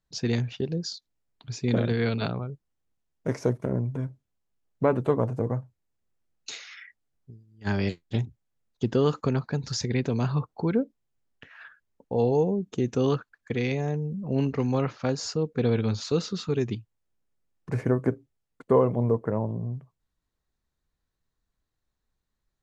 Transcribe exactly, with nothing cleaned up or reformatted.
¿Serían fieles? Así que Sí, no le veo nada mal. exactamente. Va, te toca, te toca. Y a ver, ¿eh? Que todos conozcan tu secreto más oscuro o que todos crean un rumor falso pero vergonzoso sobre ti. Prefiero que todo el mundo crea un,